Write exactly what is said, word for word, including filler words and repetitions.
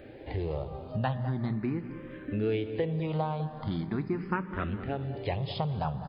Thưa, nay ngươi nên biết, người tên Như Lai thì đối với pháp thậm thâm chẳng sanh lòng,